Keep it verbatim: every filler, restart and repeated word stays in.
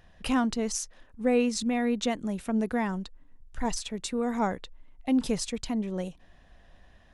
Countess raised Mary gently from the ground, pressed her to her heart, and kissed her tenderly.